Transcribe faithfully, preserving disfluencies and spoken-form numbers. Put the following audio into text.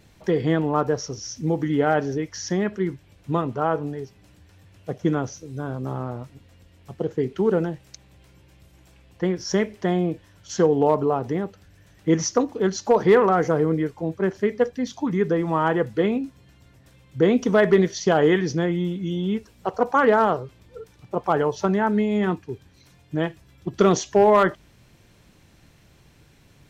terreno lá dessas imobiliárias aí que sempre mandaram nesse, aqui na, na, na, na prefeitura, né? Tem, sempre tem seu lobby lá dentro. Eles, estão, eles correram lá, já reuniram com o prefeito, deve ter escolhido aí uma área bem, bem que vai beneficiar eles, né? E, e atrapalhar, atrapalhar o saneamento, né? O transporte.